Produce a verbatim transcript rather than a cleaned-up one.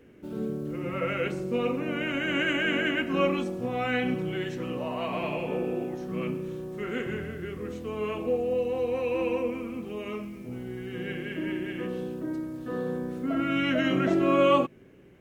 Des Verräters feindlich lauschen, fürchte Holden nicht, fürchte